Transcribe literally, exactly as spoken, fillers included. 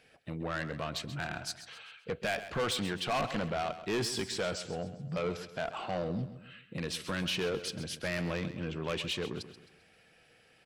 and wearing a bunch of masks. If that person you're talking about is successful both at home, in his friendships, in his family, in his relationship with his